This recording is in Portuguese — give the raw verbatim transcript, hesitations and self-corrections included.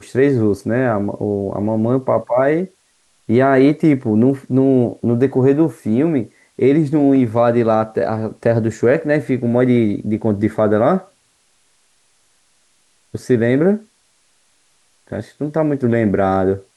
os três ursos, né? A, ma- o- a mamãe, o papai. E aí, tipo, no, no, no decorrer do filme, eles não invadem lá a te- a terra do Shrek, né? Fica um monte de, de conto de fada lá. Você se lembra? Acho que não tá muito lembrado.